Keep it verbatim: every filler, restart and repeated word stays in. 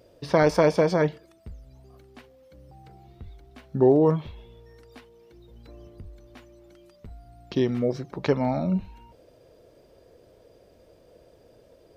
Sai, sai, sai, sai. Boa. Que move Pokémon.